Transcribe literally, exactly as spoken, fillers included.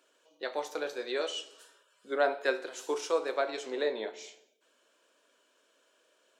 y apóstoles de Dios durante el transcurso de varios milenios.